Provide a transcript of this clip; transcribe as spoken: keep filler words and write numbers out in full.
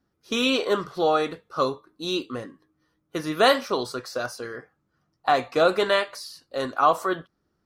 He employed Pope Eatman, his eventual successor, at Guggenex and Alfred